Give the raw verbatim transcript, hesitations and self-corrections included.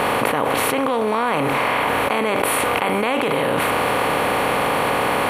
It's that single line, and it's a negative